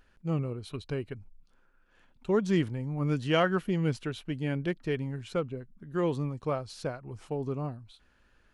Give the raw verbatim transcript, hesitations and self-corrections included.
No notice was taken. Towards evening, when the geography mistress began dictating her subject, the girls in the class sat with folded arms.